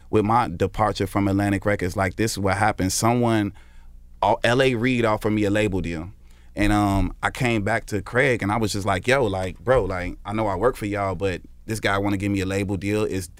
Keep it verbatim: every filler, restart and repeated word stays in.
with my departure from Atlantic Records, like this is what happened. Someone, L A Reid offered me a label deal. And um, I came back to Craig and I was just like, yo, like, bro, like, I know I work for y'all, but this guy want to give me a label deal. Is